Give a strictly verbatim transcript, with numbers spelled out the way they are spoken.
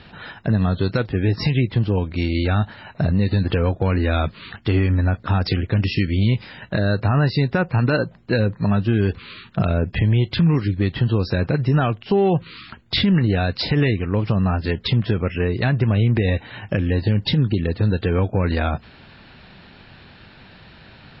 내가 저다 베베 친리 튼조기야 내던데 저거리야 대유면나 가지를 컨디션이 다나신 다 단다 아주 비미 팀로 리베 튼조사다 디날 조 팀리야 첼레게 로존나제 팀저버레 양디마 인베 레전 팀기 레전데 저거리야